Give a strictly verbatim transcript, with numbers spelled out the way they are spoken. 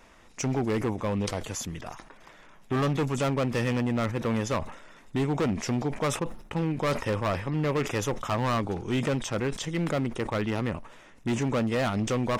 중국 외교부가 오늘 밝혔습니다. 놀런드 부장관 대행은 이날 회동에서 미국은 중국과 소통과 대화, 협력을 계속 강화하고 의견차를 책임감 있게 관리하며 미중 관계의 안정과